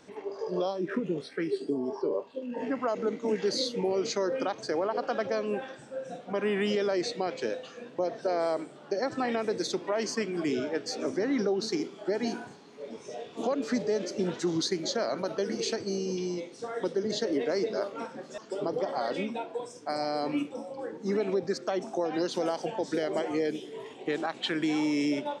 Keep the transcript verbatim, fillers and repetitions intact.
Layo ng space dito. Yung problem ko with this small short tracks eh, wala ka talagang marirealize much eh. But um, the F nine hundred is surprisingly, it's a very low seat, very confidence-inducing siya. Madali siya i madali siya i-ride ah. Magaan. Um, even with these tight corners, wala akong problema in in actually